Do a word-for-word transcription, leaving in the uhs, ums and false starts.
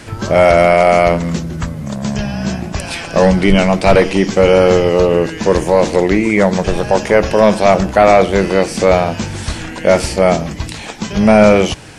a Undina não estar aqui para pôr voz ali ou uma coisa qualquer, pronto, há um bocado às vezes essa, essa mas